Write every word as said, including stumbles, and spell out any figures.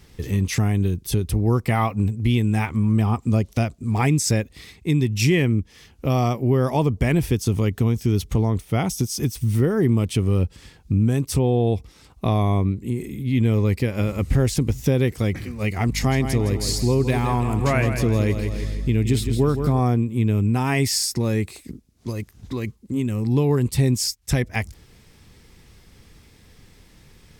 and trying to, to, to work out and be in that like that mindset in the gym uh, where all the benefits of like going through this prolonged fast, it's it's very much of a mental, um, you, you know, like a, a parasympathetic, like like I'm trying, trying to like, like slow down, down. I'm right. trying to like, like you know, just, just work, work on, you know, nice, like like like, you know, lower intense type act.